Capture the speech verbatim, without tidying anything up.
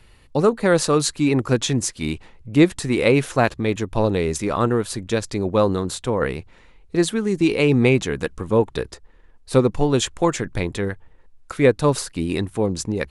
Although Karasowski and Klaczynski give to the A-flat major Polonaise the honor of suggesting a well-known story, it is really the A major that provoked it. So the Polish portrait painter Kwiatowski informs Niecks.